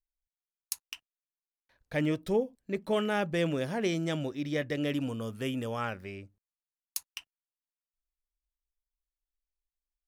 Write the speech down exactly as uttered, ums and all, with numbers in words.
Kanyũtũ nĩko namba ĩmwe harĩ nyamũ iria ndeng'eri mũno thĩinĩ wa thĩ.